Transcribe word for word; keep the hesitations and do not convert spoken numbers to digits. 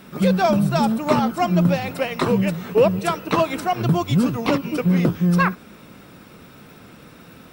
You don't stop to rock from the bang bang boogie. Up jump the boogie from the boogie to the rhythm, the beat. Ha!